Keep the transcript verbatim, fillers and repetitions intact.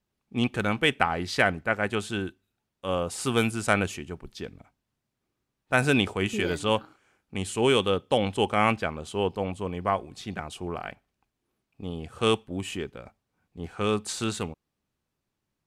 你可能被打一下，你大概就是呃四分之三的血就不见了。但是你回血的时候，你所有的动作，刚刚讲的所有动作，你把武器拿出来，你喝补血的，你喝吃什么，